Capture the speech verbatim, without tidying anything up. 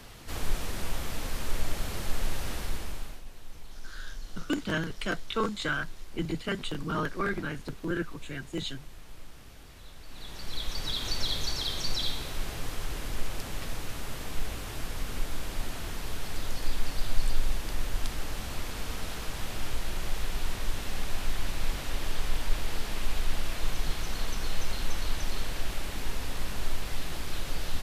The junta kept Concha in detention while it organized a political transition.